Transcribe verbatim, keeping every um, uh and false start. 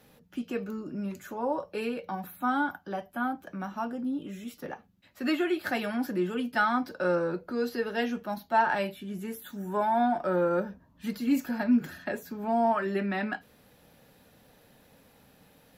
Peekaboo Neutral et enfin la teinte Mahogany juste là. C'est des jolis crayons, c'est des jolies teintes euh, que c'est vrai je pense pas à utiliser souvent. Euh, J'utilise quand même très souvent les mêmes.